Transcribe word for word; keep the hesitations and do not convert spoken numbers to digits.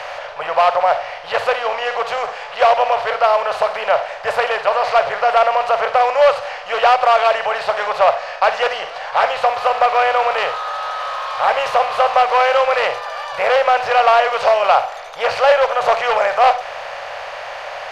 म यो बाटोमा यसरी होमिएको छु कि अब म फिर्ता आउन सक्दिनँ। त्यसैले ज जसलाई फिर्ता जान मन छ फिर्ता हुनुहोस्। यो यात्रा अगाडि बढिसकेको छ। आज यदि हामी संसदमा गएनौँ भने हामी संसदमा गएनौँ भने धेरै मान्छेलाई लागेको छ होला यसलाई रोक्न सकियो भने त